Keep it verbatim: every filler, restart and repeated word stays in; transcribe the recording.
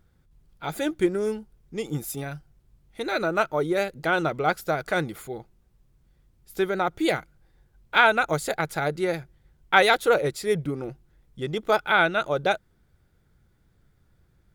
Afe mpenu ne nsia, hena na na ɔyɛ Ghana Black Star kandifoɔ? Stephen Appiah a na ɔhyɛ atadeɛ a yɛatwerɛ akyire du no yɛ nipa a na ɔda